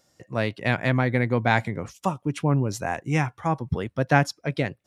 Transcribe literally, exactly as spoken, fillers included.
Like, am I going to go back and go, fuck, which one was that? Yeah, probably. But that's, again,